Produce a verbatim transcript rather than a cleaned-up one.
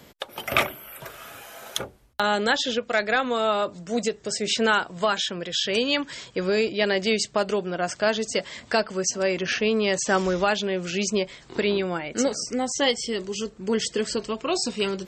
А наша же программа будет посвящена вашим решениям, и вы, я надеюсь, подробно расскажете, как вы свои решения, самые важные в жизни, принимаете. Ну, на сайте уже больше трехсот вопросов, я вам